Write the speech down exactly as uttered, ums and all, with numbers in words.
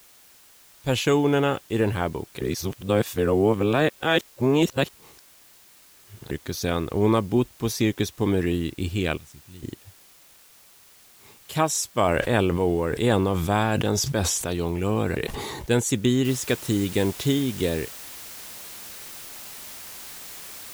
Personerna i den här boken är så därför överlägset. Cirkusen, och hon har bott på Cirkus Pommery i hela sitt liv. Kaspar, elva år, är en av världens bästa jonglörer. Den sibiriska tigern Tiger